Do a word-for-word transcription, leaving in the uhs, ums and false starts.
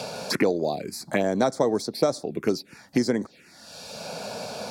skill-wise. And that's why we're successful, because he's an